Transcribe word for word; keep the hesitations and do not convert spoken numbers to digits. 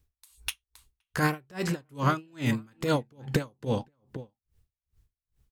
karatac latwok angwen ma te opok te opok